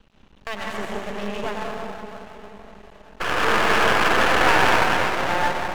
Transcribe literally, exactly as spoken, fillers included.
อ่านหนังสือกันนี้ดีกว่า